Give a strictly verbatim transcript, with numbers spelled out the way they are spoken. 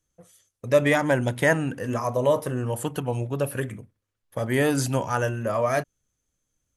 وده بيعمل مكان العضلات اللي المفروض تبقى موجودة في رجله، فبيزنق على الأوعية